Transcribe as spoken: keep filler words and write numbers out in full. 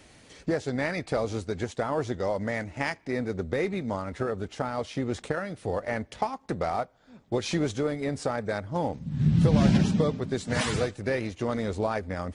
Yes, a nanny tells us that just hours ago, a man hacked into the baby monitor of the child she was caring for and talked about what she was doing inside that home. Phil Archer spoke with this nanny late today. He's joining us live now.